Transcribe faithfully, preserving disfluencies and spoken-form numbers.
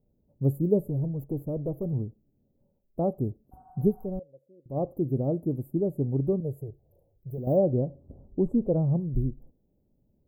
وسیلے سے ہم اس کے ساتھ دفن ہوئے، تاکہ جس طرح مسیح باپ کے جلال کے وسیلے سے مردوں میں سے جلایا گیا، اسی طرح ہم بھی